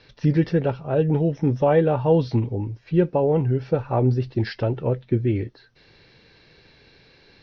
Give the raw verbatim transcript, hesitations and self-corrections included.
siedelte nach Aldenhoven-Weilerhausen um. Vier Bauernhöfe haben sich den Standort gewählt.